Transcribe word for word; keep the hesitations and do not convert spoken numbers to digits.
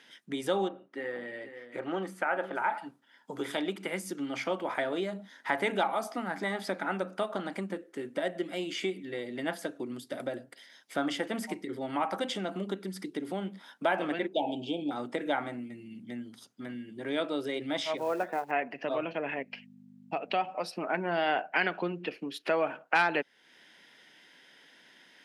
بيزود آه، هرمون السعادة في العقل، وبيخليك تحس بالنشاط وحيوية. هترجع أصلا هتلاقي نفسك عندك طاقة إنك أنت ت- تقدم أي شيء ل- لنفسك ولمستقبلك. فمش هتمسك التليفون. ما أعتقدش إنك ممكن تمسك التليفون بعد ما طب انت، ترجع من جيم أو ترجع من من من من رياضة زي المشي طب أو اقول لك على حاجه طب اقول اه. لك على حاجه تعرف اصلا انا انا كنت في مستوى اعلى